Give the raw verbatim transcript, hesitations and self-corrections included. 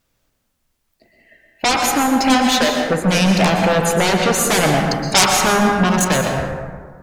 Foxhome Township was named after its largest settlement, Foxhome, Minnesota.